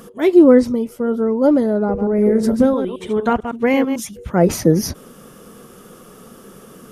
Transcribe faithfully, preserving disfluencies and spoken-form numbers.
Regulators may further limit an operator's ability to adopt Ramsey prices.